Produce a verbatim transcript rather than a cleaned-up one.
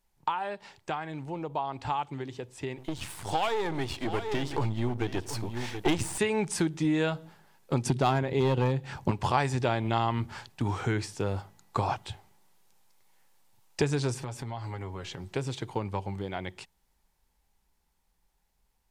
all deinen wunderbaren Taten will ich erzählen. Ich freue mich ich freue über dich und juble dir zu. Ich singe zu dir und zu deiner Ehre und preise deinen Namen, du höchster Gott. Das ist das, was wir machen, wenn wir worshipen. Das ist der Grund, warum wir in einer Kirche